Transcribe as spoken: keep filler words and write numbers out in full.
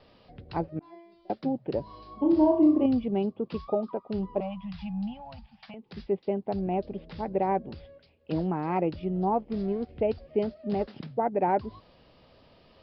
As Margens da Dutra, um novo empreendimento que conta com um prédio de mil oitocentos e sessenta metros quadrados, em uma área de nove mil e setecentos metros quadrados,